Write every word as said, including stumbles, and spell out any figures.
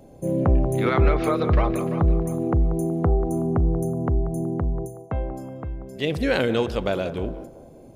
You have no further problem. Bienvenue à un autre balado.